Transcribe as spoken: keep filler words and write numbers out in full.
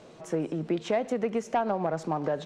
И печати Дагестана Умар Османгадж.